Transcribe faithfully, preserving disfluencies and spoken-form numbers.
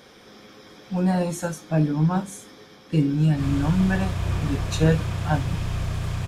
Una de esas palomas tenía el nombre de Chet Atkins.